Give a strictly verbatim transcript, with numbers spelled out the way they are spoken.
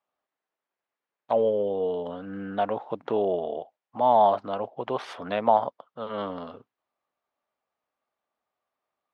おお、なるほど。まあ、なるほどっすね。まあ、うん。